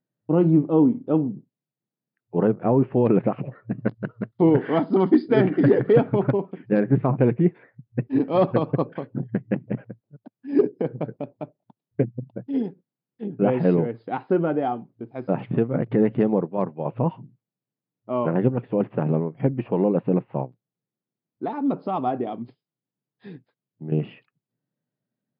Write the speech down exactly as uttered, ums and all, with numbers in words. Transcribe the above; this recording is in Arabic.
قريب قوي قوي قريب قوي فوق ولا تحت؟ فوق بس مفيش تاني. يعني تسعة وثلاثين. لا ماشي حلو. ماشي احسبها دي يا عم تتحسب. احسبها كده كام؟ أربعة أربعة صح؟ اه انا هجيب لك سؤال سهل، انا ما بحبش والله الاسئله الصعبه. لا يا عم تصعب عادي يا عم. ماشي